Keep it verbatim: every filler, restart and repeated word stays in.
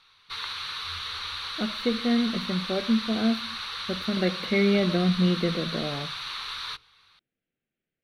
Oxygen is important for us, but some bacteria don't need it at all.